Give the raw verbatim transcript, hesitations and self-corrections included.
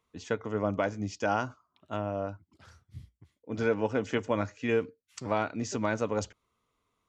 Ich glaube, wir waren beide nicht da. Äh, unter der Woche im Februar nach Kiel war nicht so meins, aber Respekt